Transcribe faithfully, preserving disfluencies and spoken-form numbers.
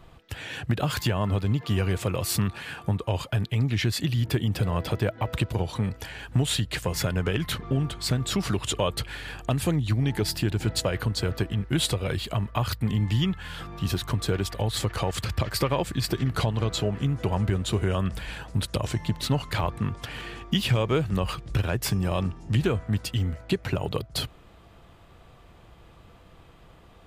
Mit acht Jahren hat er Nigeria verlassen und auch ein englisches Elite-Internat hat er abgebrochen. Musik war seine Welt und sein Zufluchtsort. Anfang Juni gastiert er für zwei Konzerte in Österreich, am achten in Wien. Dieses Konzert ist ausverkauft. Tags darauf ist er im Konradsdom in Dornbirn zu hören. Und dafür gibt's noch Karten. Ich habe nach dreizehn Jahren wieder mit ihm geplaudert.